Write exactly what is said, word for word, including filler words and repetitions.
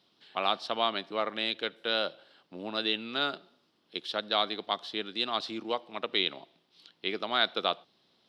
පළාත් සභා මැතිවරණයකට මුහුණ දෙන්න එක්සත් ජාතික පක්ෂයට තියෙන අසීරුවක් මට පේනවා. ඒක තමයි ඇත්ත තත්ත්වය.